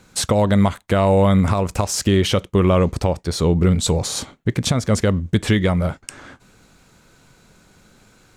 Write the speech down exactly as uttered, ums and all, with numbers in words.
skagenmacka och en halv taskig köttbullar och potatis och brunsås. Vilket känns ganska betryggande.